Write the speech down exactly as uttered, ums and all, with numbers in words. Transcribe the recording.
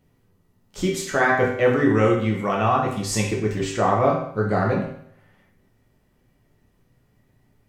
keeps track of every road you've run on if you sync it with your Strava or Garmin.